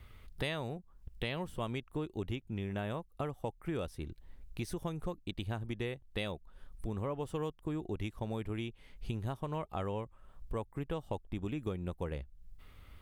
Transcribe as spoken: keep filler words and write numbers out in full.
তেওঁ তেওঁৰ স্বামীতকৈ অধিক নিৰ্ণায়ক আৰু সক্ৰিয় আছিল; কিছুসংখ্যক ইতিহাসবিদে তেওঁক পোন্ধৰ বছৰতকৈও অধিক সময় ধৰি সিংহাসনৰ আঁৰৰ প্ৰকৃত শক্তি বুলি গণ্য কৰে।